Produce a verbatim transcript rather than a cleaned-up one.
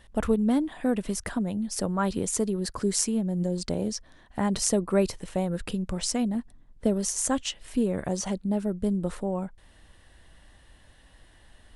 But when men heard of his coming, so mighty a city was Clusium in those days, and so great the fame of King Porsena, there was such fear as had never been before.